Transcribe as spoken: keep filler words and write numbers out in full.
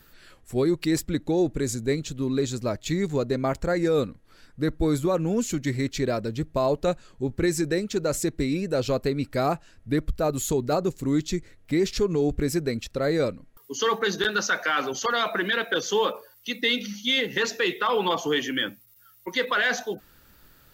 Foi o que explicou o presidente do Legislativo, Adhemar Traiano. Depois do anúncio de retirada de pauta, o presidente da C P I da J M K, deputado Soldado Frutti, questionou o presidente Traiano. O senhor é o presidente dessa casa, o senhor é a primeira pessoa que tem que respeitar o nosso regimento. Porque parece que